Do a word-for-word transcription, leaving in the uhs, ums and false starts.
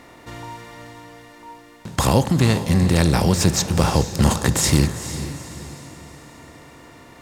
Brauchen wir in der Lausitz überhaupt noch gezielt